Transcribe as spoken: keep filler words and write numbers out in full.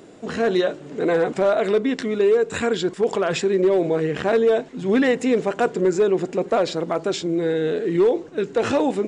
خالية أنا فأغلبية الولايات خرجت فوق العشرين يوم وهي خالية، ولايتين فقط مازالوا في ثلاثة عشر أربعة عشر يوم. التخوف